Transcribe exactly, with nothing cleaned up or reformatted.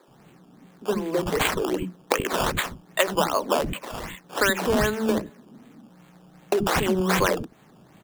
religiously brave of as well. Like, for him, it seems like